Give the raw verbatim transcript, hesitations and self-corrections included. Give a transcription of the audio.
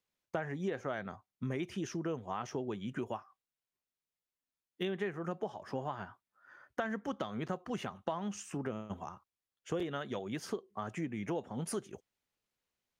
但是叶帅呢没替苏振华说过一句话，因为这时候他不好说话呀。但是不等于他不想帮苏振华，所以呢有一次啊，据李作鹏自己